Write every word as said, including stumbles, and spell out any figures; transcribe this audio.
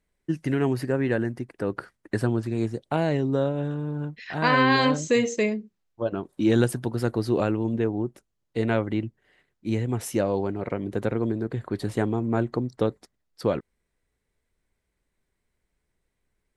Él tiene una música viral en TikTok. Esa música que dice I love, I Ah, love. sí, sí. Bueno, y él hace poco sacó su álbum debut en abril y es demasiado bueno. Realmente te recomiendo que escuches. Se llama Malcolm Todd, su álbum.